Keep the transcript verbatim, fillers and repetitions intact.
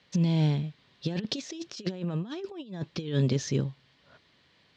ねえ、やる気スイッチが今迷子になっているんですよ。